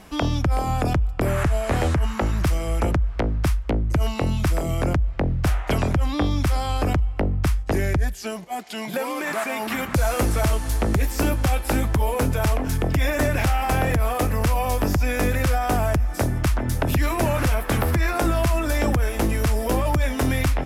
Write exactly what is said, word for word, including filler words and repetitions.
Let me take you downtown. It's about to go down. Getting high under all the city lights. You won't have to feel lonely when you are with me.